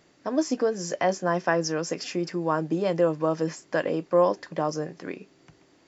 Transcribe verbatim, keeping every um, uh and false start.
Number Sequence is S nine five zero six three two one B and date of birth is third April two thousand and three